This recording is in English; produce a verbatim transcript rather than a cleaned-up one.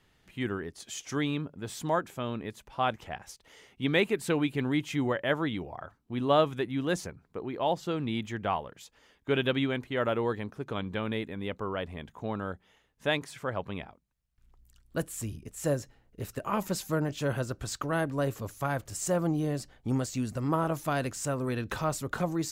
Computer, it's Stream. The smartphone, it's Podcast. You make it so we can reach you wherever you are. We love that you listen, but we also need your dollars. Go to W N P R dot org and click on Donate in the upper right-hand corner. Thanks for helping out. Let's see. It says, if the office furniture has a prescribed life of five to seven years, you must use the modified accelerated cost recovery